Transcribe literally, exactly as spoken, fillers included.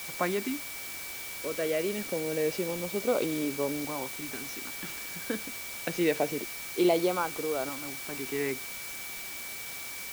espagueti. O tallarines, como le decimos nosotros, y con un huevo frito encima. Así de fácil. Y la yema cruda, ¿no? Me gusta que quede